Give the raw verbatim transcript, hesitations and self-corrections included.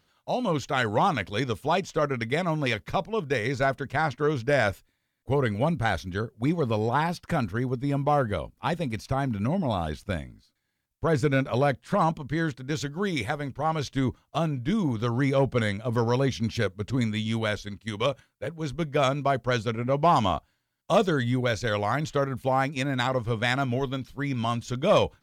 Almost ironically, the flight started again only a couple of days after Castro's death. Quoting one passenger, "We were the last country with the embargo. I think it's time to normalize things." President-elect Trump appears to disagree, having promised to undo the reopening of a relationship between the U S and Cuba that was begun by President Obama. Other U S airlines started flying in and out of Havana more than three months ago.